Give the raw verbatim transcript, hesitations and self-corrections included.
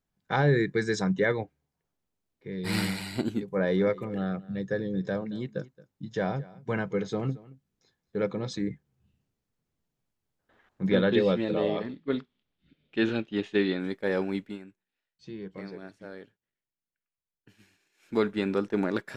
Ah, de, pues de Santiago, que, que por ahí iba con una, una italianita bonita y ya, buena persona. Yo la conocí. Un día No, la pues llevó al me alegra trabajo. igual que Santi esté bien, me caía muy bien. Sí, ¿Qué parce, más? A ver, volviendo al tema de la